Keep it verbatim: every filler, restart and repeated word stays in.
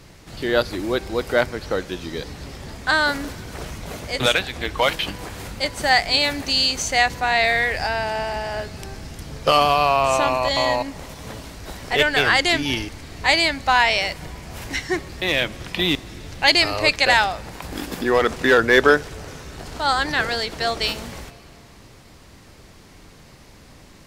Curiosity, what what graphics card did you get? Um, it's, well, that is a good question. It's a A M D Sapphire. Uh, uh, something. I don't know. I didn't. I didn't buy it. A M D. I didn't oh, pick okay. it out. You want to be our neighbor? Well, I'm not really building.